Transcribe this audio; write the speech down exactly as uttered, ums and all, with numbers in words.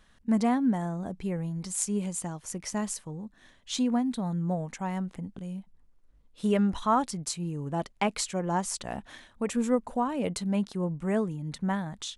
Madame Mel appearing to see herself successful, she went on more triumphantly. He imparted to you that extra luster which was required to make you a brilliant match.